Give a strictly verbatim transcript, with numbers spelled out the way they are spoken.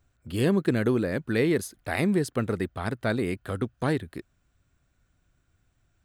கேமுக்கு நடுவுல players time waste பண்றதை பார்த்தாலே கடுப்பா இருக்கு.